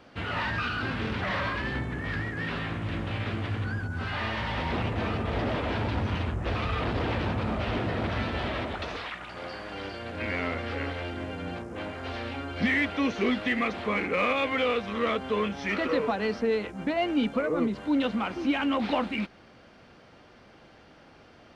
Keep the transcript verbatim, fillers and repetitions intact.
Ni tus últimas palabras, ratoncito. ¿Qué te parece? Ven y prueba mis puños marciano, Gordon.